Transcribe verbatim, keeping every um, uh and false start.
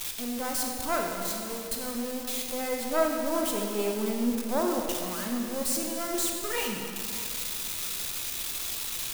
And I suppose you'll tell me there is no water here when all the time you're sitting on a spring.